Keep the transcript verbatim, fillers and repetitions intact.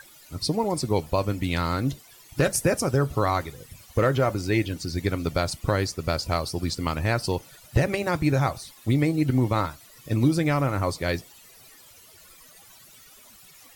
If someone wants to go above and beyond, that's that's their prerogative. But our job as agents is to get them the best price, the best house, the least amount of hassle. That may not be the house. We may need to move on. And losing out on a house, guys,